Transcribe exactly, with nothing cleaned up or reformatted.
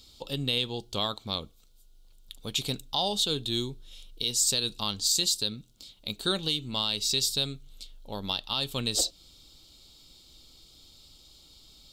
will enable dark mode. What you can also do is set it on system, and currently my system or my iPhone is